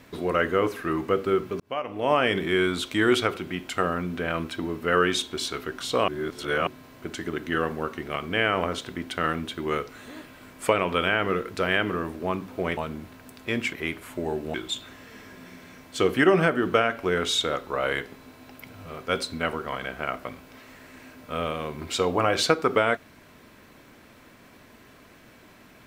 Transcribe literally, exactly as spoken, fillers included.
what I go through, but the, but the bottom line is gears have to be turned down to a very specific size. The particular gear I'm working on now has to be turned to a final diameter, diameter of one point one inch, eight four one. So if you don't have your back layer set right, uh, that's never going to happen. Um, so when I set the back